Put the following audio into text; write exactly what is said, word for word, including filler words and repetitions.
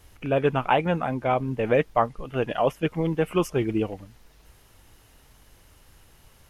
leidet nach eigenen Angaben der Weltbank unter den Auswirkungen der Flussregulierungen.